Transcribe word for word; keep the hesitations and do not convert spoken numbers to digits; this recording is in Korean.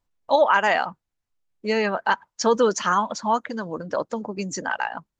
어, 알아요. 예, 예, 아, 저도 자, 정확히는 모르는데 어떤 곡인지는 알아요.